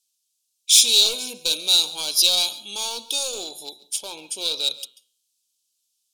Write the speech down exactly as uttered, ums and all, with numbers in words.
是由日本漫画家猫豆腐创作的。